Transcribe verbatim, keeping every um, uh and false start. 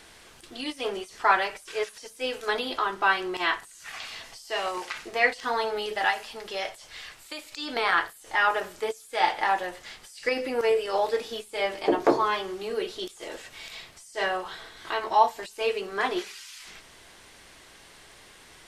using these products is to save money on buying mats. So they're telling me that I can get fifty mats out of this set, out of scraping away the old adhesive and applying new adhesive. So I'm all for saving money.